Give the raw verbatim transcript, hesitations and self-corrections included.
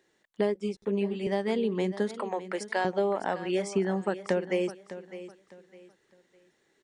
La disponibilidad de alimentos como pescado habría sido un factor de este.